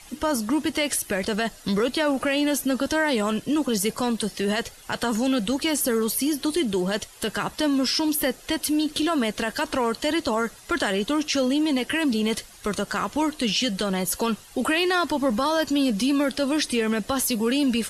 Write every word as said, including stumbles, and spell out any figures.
Pas grupit e ekspertëve, mbrojtja e Ukrainës në këtë rajon nuk rrezikon të thyhet. Ata vunë duke se Rusisë do t'i duhet të kapte më shumë se tetë mijë kilometra katror territor për të arritur qëllimin e Kremlinit për të kapur të gjithë Donetskun. Ukraina po përballet me një dimër të vështirë me pasiguri mbi